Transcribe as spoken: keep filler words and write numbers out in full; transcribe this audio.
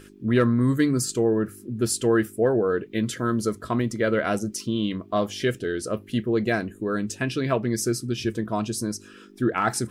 we are moving the story the story forward in terms of coming together as a team of shifters, of people again who are intentionally helping assist with the shift in consciousness through acts of